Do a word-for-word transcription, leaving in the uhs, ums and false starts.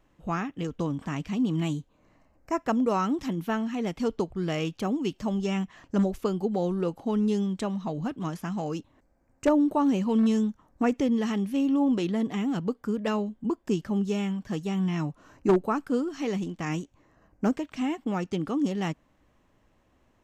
hóa đều tồn tại khái niệm này. Các cẩm đoán, thành văn hay là theo tục lệ chống việc thông gian là một phần của bộ luật hôn nhân trong hầu hết mọi xã hội. Trong quan hệ hôn nhân, ngoại tình là hành vi luôn bị lên án ở bất cứ đâu, bất kỳ không gian, thời gian nào, dù quá khứ hay là hiện tại. Nói cách khác, ngoại tình có nghĩa là